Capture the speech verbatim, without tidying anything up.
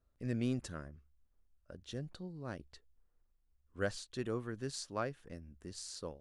In the meantime, a gentle light rested over this life and this soul.